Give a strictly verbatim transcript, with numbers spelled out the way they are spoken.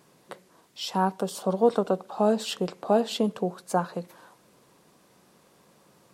шаардаж сургуулиудад Польш хэл, Польшийн түүх заахыг